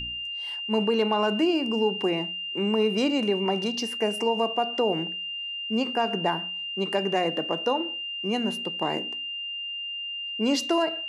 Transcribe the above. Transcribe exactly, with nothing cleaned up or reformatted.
Мы были молодые и глупые. Мы верили в магическое слово «потом». Никогда, никогда это «потом» не наступает. Ничто